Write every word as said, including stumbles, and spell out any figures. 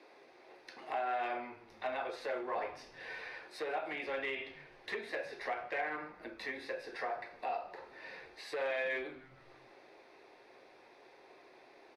um, and that was so right. So that means I need two sets of track down and two sets of track up. So